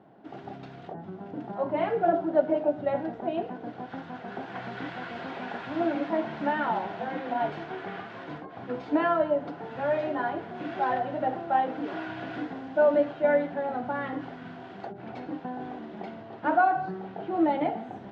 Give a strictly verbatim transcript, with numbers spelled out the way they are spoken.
Okay, I'm going to put a paper flavor steam. Mmm, it has smell, very nice. The smell is very nice, but a little bit spicy. So make sure you turn on the fan. About two minutes.